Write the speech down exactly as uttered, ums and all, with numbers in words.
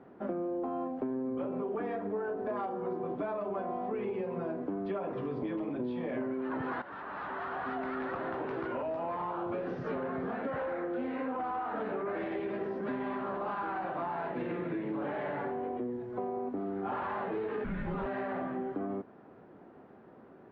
But the way it worked out was the fellow went free and the judge was given the chair. Officer McGurk, you are the greatest man alive, I do declare. I do declare.